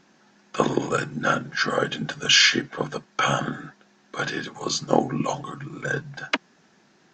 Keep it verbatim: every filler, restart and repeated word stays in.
The lead tried into the shape of the pan, but it was no longer lead.